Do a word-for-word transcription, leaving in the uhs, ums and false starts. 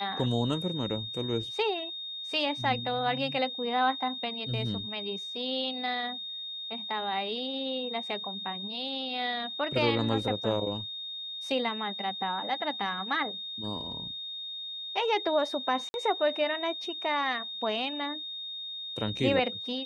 Como una enfermera, tal vez. Sí, sí, exacto. Alguien Mm, que le cuidaba, estaba pendiente de sus ujú. medicinas, estaba ahí, le hacía compañía, Pero porque la él no se fue. maltrataba. Sí, la maltrataba, la trataba mal. No, Ella tuvo su paciencia porque era una chica buena, tranquila, pues. divertida.